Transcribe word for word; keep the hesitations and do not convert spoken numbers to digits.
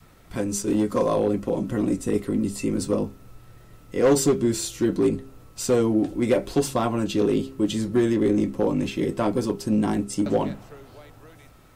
Pence, so you've got that all-important penalty taker in your team as well. It also boosts dribbling, so we get plus five on agility, which is really, really important this year. That goes up to ninety-one.